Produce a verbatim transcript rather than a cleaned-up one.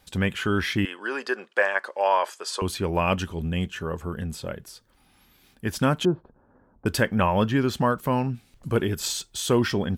to make sure she really didn't back off the sociological nature of her insights. It's not just the technology of the smartphone, but its social and